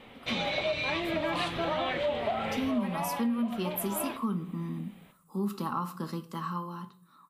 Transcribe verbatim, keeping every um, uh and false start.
T minus fünfundvierzig Sekunden, ruft der aufgeregte Howard